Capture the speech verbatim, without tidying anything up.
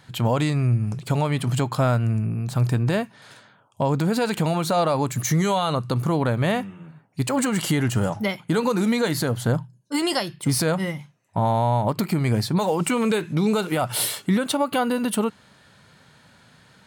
좀 어린 경험이 좀 부족한 상태인데 어 근데 회사에서 경험을 쌓으라고 좀 중요한 어떤 프로그램에 이게 조금 조금씩 기회를 줘요. 네. 이런 건 의미가 있어요, 없어요? 의미가 있죠. 있어요? 네. 어 어떻게 의미가 있어요? 막 어쩌면 근데 누군가 야 일 년 차밖에 안 됐는데 저런